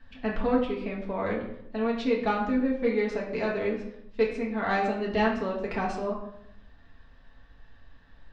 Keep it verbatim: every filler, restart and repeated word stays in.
and Poetry came forward, and when she had gone through her figures like the others, fixing her eyes on the damsel of the castle,